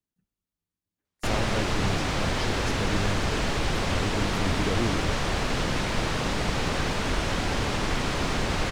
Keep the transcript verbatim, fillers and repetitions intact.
Zahlreiche musikalische Experimente, Vermeidung von Wiederholungen.